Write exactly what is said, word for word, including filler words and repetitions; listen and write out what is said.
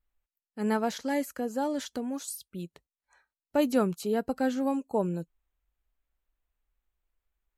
Она вошла и сказала, что муж спит. «Пойдемте, я покажу вам комнату».